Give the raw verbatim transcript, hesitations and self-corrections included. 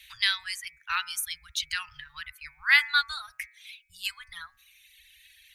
know is obviously what you don't know, and if you read my book, you would know.